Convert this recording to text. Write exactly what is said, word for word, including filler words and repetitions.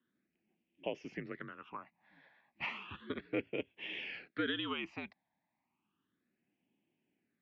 Also seems like a metaphor. But anyway, so